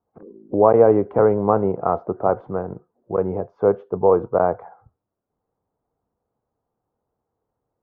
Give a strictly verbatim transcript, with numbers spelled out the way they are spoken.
"Why are you carrying money?" asked the tribesman, when he had searched the boy's bag.